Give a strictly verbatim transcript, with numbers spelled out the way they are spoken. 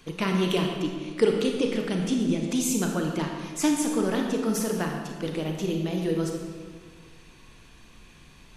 Per cani e gatti, crocchette e croccantini di altissima qualità, senza coloranti e conservanti, per garantire il meglio ai vostri...